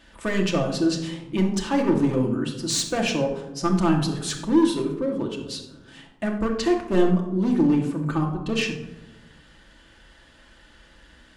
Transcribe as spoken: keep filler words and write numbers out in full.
Franchises entitle the owners to special, sometimes exclusive privileges, and protect them legally from competition.